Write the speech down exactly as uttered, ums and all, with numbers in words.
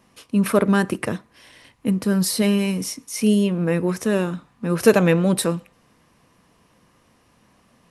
informática. Entonces, sí, me gusta, me gusta también mucho.